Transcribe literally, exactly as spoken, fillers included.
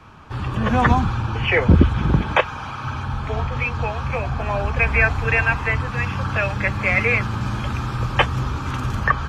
Ponto de encontro com a outra viatura na frente do enxutão, Q S L.